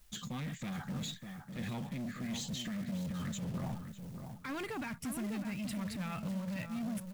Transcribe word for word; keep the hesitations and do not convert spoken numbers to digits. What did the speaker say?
client factors to help increase the strength and endurance overall. I want to go back to something that you talked about a little bit.